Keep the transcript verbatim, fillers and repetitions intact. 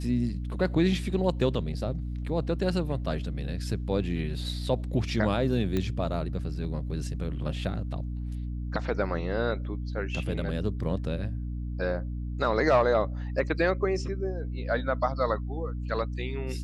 se qualquer coisa a gente fica no hotel também, sabe? Porque o hotel tem essa vantagem também, né? Que você pode só curtir Ca... mais ao invés de parar ali pra fazer alguma coisa assim, pra relaxar e tal. Café da manhã, tudo certinho. Café da manhã, né? Tudo pronto, é. É. Não, legal, legal. É que eu tenho uma conhecida ali na Barra da Lagoa, que ela tem um,